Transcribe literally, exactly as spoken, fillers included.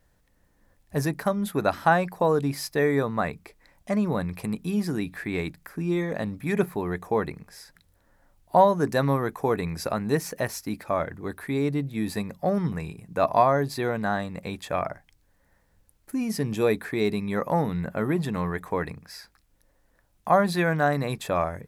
As it comes with a high-quality stereo mic, anyone can easily create clear and beautiful recordings. All the demo recordings on this S D card were created using only the R zero nine H R. Please enjoy creating your own original recordings. R zero nine H R